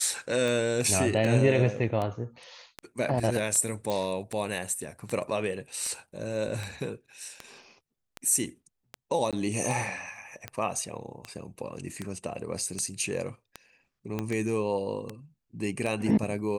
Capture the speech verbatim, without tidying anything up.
Eh, No, sì, dai, non dire queste eh, cose. beh, Eh, bisogna essere un po', un po' onesti, ecco, però va bene. Eh, sì, Olli, eh, e qua siamo, siamo un po' in difficoltà, devo essere sincero. Non vedo dei grandi paragoni.